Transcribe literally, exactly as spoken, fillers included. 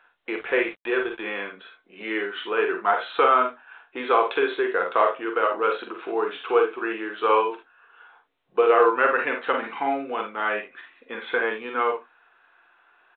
it paid dividends years later. My son, he's autistic. I talked to you about Rusty before. He's twenty-three years old. But I remember him coming home one night and saying, you know,